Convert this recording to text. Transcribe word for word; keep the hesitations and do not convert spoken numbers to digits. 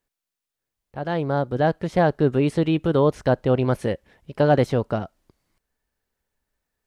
ただいまブラックシャーク ブイスリー プロを使っております。いかがでしょうか。